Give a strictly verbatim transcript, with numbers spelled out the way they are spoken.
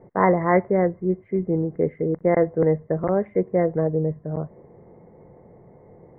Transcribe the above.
بله، هر کی از یه چیزی میکشه، یکی از دونسته هاش، یکی از ندونسته هاش.